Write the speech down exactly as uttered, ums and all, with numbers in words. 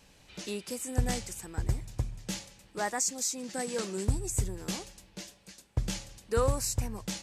いけずなナイト様ね。私の心配を胸にするの？どうしても